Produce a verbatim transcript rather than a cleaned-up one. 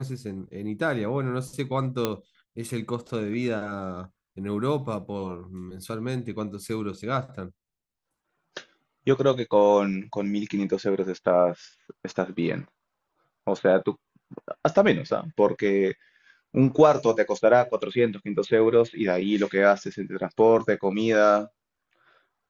haces en, en Italia. Bueno, no sé cuánto es el costo de vida en Europa por mensualmente, cuántos euros se gastan. Yo creo que con, con mil quinientos euros estás, estás bien. O sea, tú, hasta menos, ¿ah? Porque un cuarto te costará cuatrocientos quinientos euros y de ahí lo que haces entre transporte, comida,